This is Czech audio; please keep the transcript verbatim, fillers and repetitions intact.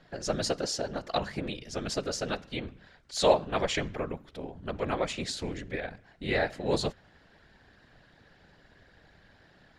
zamyslete se nad alchymií, zamyslete se nad tím, co na vašem produktu nebo na vaší službě je v uvozovkách